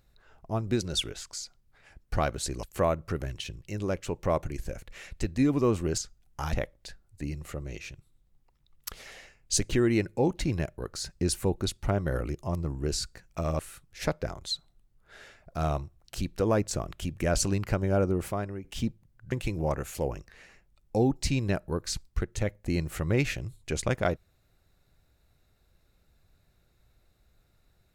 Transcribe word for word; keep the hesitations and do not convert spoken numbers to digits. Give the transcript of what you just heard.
on business risks, privacy law, fraud prevention, intellectual property theft. To deal with those risks, I protect the information. Security in O T networks is focused primarily on the risk of shutdowns. Um, keep the lights on, keep gasoline coming out of the refinery, keep drinking water flowing. O T networks protect the information, just like I